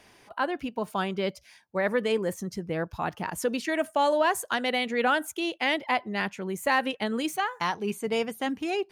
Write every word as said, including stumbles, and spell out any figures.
Other people find it wherever they listen to their podcast. So be sure to follow us. I'm at Andrea Donsky and at Naturally Savvy. And Lisa? At Lisa Davis, M P H.